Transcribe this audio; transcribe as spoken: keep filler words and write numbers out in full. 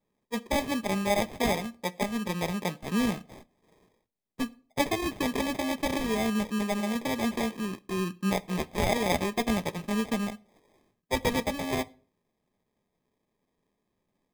Usted emprenderá ser, usted emprenderá un pensamiento. Esa canción tiene que ser realidad y me, me da mucha canción y, y me, me queda la ruta con la que te estoy diciendo. Porque yo también era